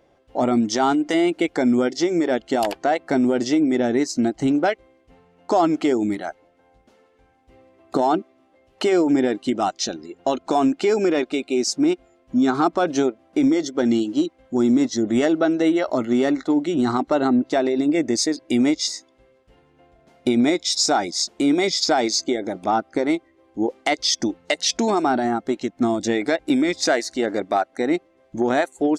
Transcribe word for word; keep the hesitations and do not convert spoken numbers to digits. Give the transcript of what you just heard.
और हम जानते हैं कि कन्वर्जिंग मिरर क्या होता है। Converging mirror is nothing but concave mirror. Concave mirror की बात चल रही है और कॉनकेव मिरर के केस में यहां पर जो इमेज बनेगी वो इमेज रियल बन रही है और रियल होगी। यहां पर हम क्या ले लेंगे, this is image image size. Image size की अगर बात करें वो एच टू एच टू हमारा यहाँ पे कितना हो जाएगा, इमेज साइज की अगर बात करें वो है फोर